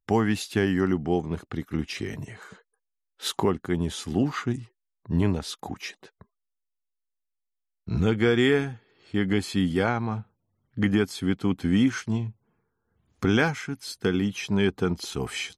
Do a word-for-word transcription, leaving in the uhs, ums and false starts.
повести о ее любовных приключениях. Сколько ни слушай, не наскучит. На горе Хигасияма, где цветут вишни, пляшет столичная танцовщица.